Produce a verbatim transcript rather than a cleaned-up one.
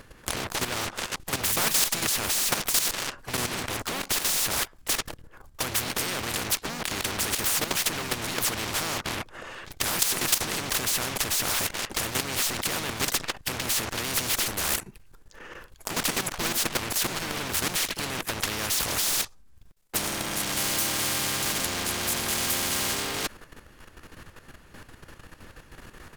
Genau. Und was dieser Satz nun über Gott sagt und wie er mit uns umgeht und welche Vorstellungen wir von ihm haben, das ist eine interessante Sache. Da nehme ich Sie gerne mit in diese Predigt hinein. Gute Impulse beim Zuhören wünscht Ihnen Andreas Voss.